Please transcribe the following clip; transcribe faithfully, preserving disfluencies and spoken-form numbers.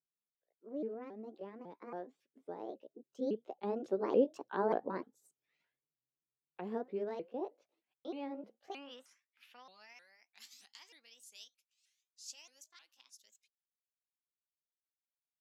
We run the gamut of, like, deep and light all at once. I hope you like it, and please, for everybody's sake, share this podcast with people.